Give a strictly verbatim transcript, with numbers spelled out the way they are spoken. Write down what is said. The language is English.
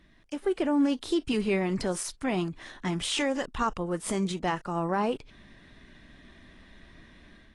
If we could only keep you here until spring, I'm sure that Papa would send you back all right.